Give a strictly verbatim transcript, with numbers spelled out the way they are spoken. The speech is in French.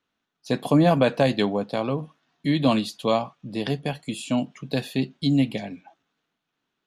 Cette première bataille de Waterloo eut dans l'histoire des répercussions tout à fait inégales.